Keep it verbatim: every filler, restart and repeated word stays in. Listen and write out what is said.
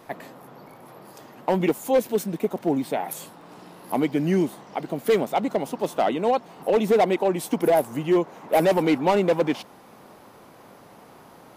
I'm gonna be the first person to kick a police ass. I make the news. I become famous. I become a superstar. You know what? All these days I make all these stupid ass videos. I never made money, never did.